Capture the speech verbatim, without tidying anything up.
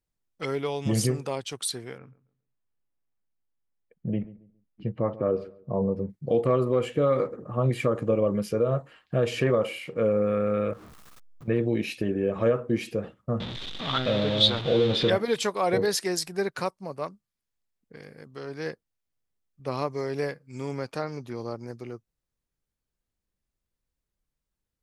Öyle olmasını Linkin, daha çok seviyorum. Linkin Park tarzı anladım. O tarz başka hangi şarkılar var mesela? Her şey var. Ee, ne bu işteydi ya? Hayat bu işte. Heh. Aynen, o da Ee, güzel. o da Ya mesela. böyle çok O, arabesk ezgileri katmadan e, böyle daha böyle nu metal mi diyorlar, ne böyle